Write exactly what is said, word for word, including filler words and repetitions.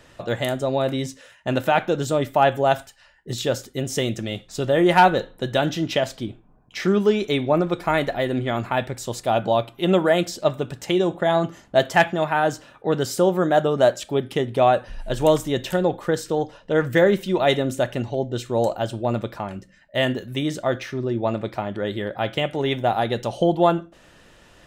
their hands on one of these. And the fact that there's only five left is just insane to me. So there you have it, the Dungeon Chest Key. Truly a one-of-a-kind item here on Hypixel Skyblock in the ranks of the Potato Crown that Techno has, or the Silver Meadow that Squid Kid got, as well as the Eternal Crystal. There are very few items that can hold this role as one-of-a-kind, and these are truly one-of-a-kind right here. I can't believe that I get to hold one.